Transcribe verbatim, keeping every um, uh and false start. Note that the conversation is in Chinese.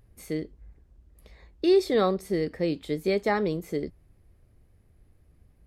词。一形容词可以直接加名词，